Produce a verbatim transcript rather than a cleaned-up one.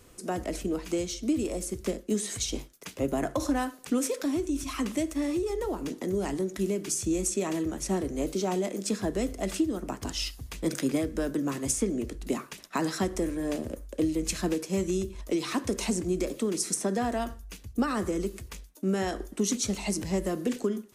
بعد ألفين وإحدى عشر برئاسة يوسف الشاهد. بعبارة أخرى، الوثيقة هذه في حد ذاتها هي نوع من أنواع الانقلاب السياسي على المسار الناتج على انتخابات ألفين وأربعة عشر، انقلاب بالمعنى السلمي بالطبيعة، على خاطر الانتخابات هذه اللي حطت حزب نداء تونس في الصدارة، مع ذلك ما توجدش الحزب هذا بالكل